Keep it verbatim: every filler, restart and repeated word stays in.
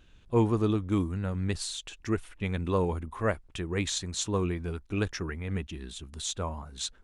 Over the lagoon a mist, drifting and low, had crept, erasing slowly the glittering images of the stars.